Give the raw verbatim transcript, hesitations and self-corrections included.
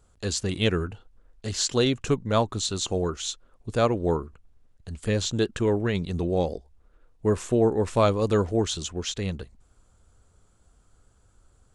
As they entered, a slave took Malchus's horse without a word, and fastened it to a ring in the wall, where four or five other horses were standing.